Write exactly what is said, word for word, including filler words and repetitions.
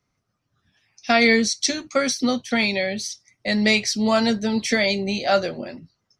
Hires two personal trainers and makes one of them train the other one.